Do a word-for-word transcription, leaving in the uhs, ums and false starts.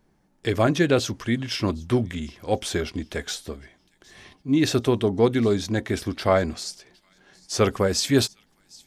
Evanđelja su prilično dugi, opsežni tekstovi. Nije se to dogodilo iz neke slučajnosti. Crkva je svjesna